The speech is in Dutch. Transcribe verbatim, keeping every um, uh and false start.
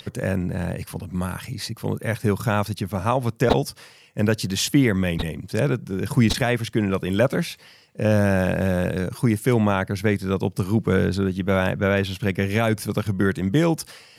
En uh, ik vond het magisch. Ik vond het echt heel gaaf dat je een verhaal vertelt en dat je de sfeer meeneemt. Hè? De, de goede schrijvers kunnen dat in letters. Uh, uh, goede filmmakers weten dat op te roepen, zodat je bij, bij wijze van spreken ruikt wat er gebeurt in beeld.